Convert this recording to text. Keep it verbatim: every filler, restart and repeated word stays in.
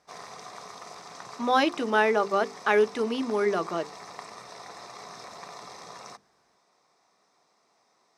মই তোমাৰ লগত আৰু তুমি মোৰ লগত।